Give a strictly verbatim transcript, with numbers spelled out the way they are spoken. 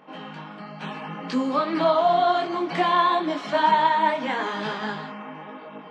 Tu amor nunca me falla.